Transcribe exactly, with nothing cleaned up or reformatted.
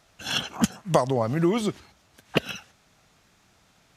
pardon, à Mulhouse.